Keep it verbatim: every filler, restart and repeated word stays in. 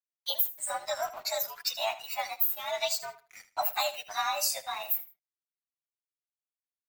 Insbesondere untersuchte er Differentialrechnung auf algebraische Weise.